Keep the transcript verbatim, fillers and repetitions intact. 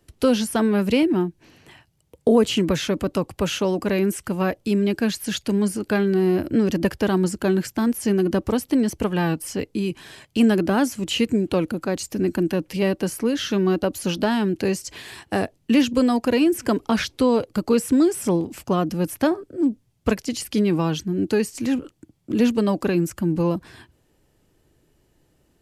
В то же самое время очень большой поток пошел украинского, и мне кажется, что музыкальные, ну, редактора музыкальных станций иногда просто не справляются, и иногда звучит не только качественный контент. Я это слышу, мы это обсуждаем, то есть э, лишь бы на украинском, а что, какой смысл вкладывается, да? Ну, практически неважно. Ну, то есть лишь, лишь бы на украинском было.